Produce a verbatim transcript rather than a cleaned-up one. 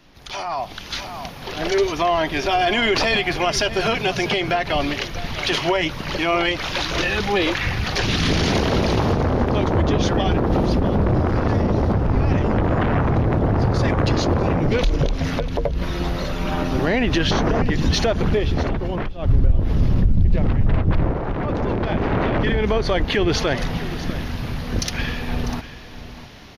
Pow! I knew it was on because I, I knew he was heavy because when I set the hook, nothing came back on me. Just wait, you know what I mean? Dead weight. Look, we just spotted. spotted. Hey, got it. Say we just spotted a good one. Randy just stuck it. Stuck the fish. It's not the one I'm talking about. Good job, Randy. Get him in the boat so I can kill this thing.